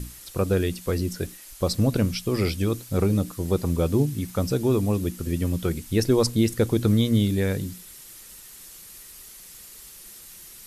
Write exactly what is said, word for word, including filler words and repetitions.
продали эти позиции. Посмотрим, что же ждет рынок в этом году, и в конце года, может быть, подведем итоги. Если у вас есть какое-то мнение или